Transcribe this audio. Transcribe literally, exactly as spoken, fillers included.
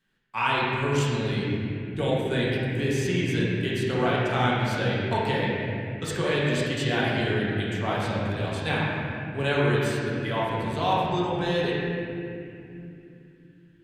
I personally don't think this season it's the right time to say, okay, let's go ahead and just get you out of here and, and try something else. Now, whenever it's the offense is off a little bit,